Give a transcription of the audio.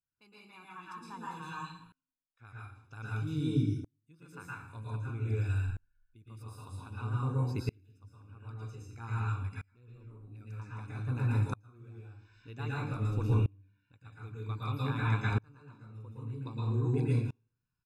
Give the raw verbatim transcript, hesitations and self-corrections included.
เป็นแนวทางที่ไรคะครับตามที่ยุทธศาสตร์กองทัพเรือปีพ.ศ. สองพันห้าร้อยหกสิบ สองพันห้าร้อยเจ็ดสิบเก้านะครับได้ระบุแนวทางการพัฒนากองทัพเรือในด้านกำลังพลนะครับโดยความต้องการการพัฒนากำลังพลที่มีความรู้เพียง